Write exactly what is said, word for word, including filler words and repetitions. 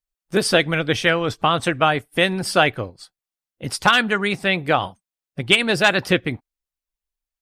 This segment of the show is sponsored by Finn Cycles. It's time to rethink golf. The game is at a tipping point.